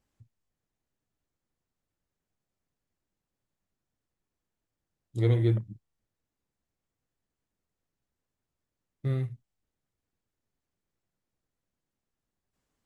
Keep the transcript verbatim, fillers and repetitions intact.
جميل جدا. مم.